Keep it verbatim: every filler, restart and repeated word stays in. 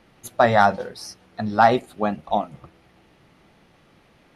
by others, and life went on.